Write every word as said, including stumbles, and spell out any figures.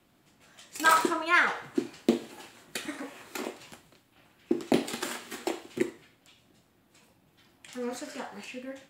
It's not coming out. And let's just get my sugar.